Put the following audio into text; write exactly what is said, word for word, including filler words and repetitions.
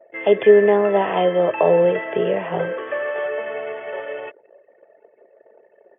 I do know that I will always be your host.